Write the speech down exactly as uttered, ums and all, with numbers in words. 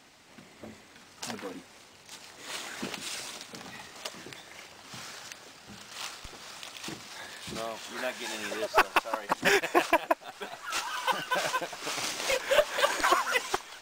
Hi, buddy. No, you're not getting any of this stuff, sorry.